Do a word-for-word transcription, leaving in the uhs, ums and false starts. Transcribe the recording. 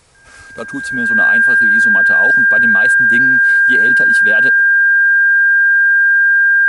Da tut es mir so eine einfache Isomatte auch. Und bei den meisten Dingen, je älter ich werde,